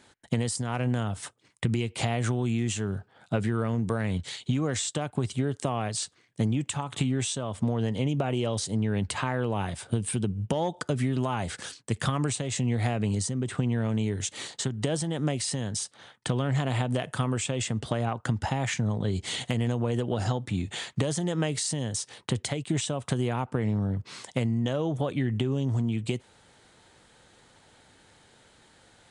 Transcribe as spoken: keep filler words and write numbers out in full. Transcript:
And it's not enough to be a casual user of your own brain. You are stuck with your thoughts, and you talk to yourself more than anybody else in your entire life. For the bulk of your life, the conversation you're having is in between your own ears. So doesn't it make sense to learn how to have that conversation play out compassionately and in a way that will help you? Doesn't it make sense to take yourself to the operating room and know what you're doing when you get